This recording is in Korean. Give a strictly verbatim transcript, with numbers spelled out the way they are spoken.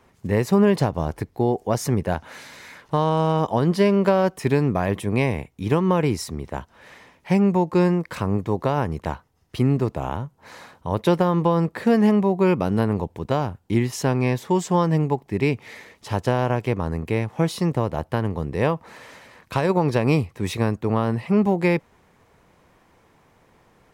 내 손을 잡아 듣고 왔습니다. 어, 언젠가 들은 말 중에 이런 말이 있습니다. 행복은 강도가 아니다. 빈도다. 어쩌다 한번 큰 행복을 만나는 것보다 일상의 소소한 행복들이 자잘하게 많은 게 훨씬 더 낫다는 건데요. 가요광장이 두 시간 동안 행복의